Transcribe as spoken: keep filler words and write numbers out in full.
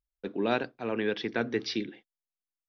molecular a la Universitat de Xile.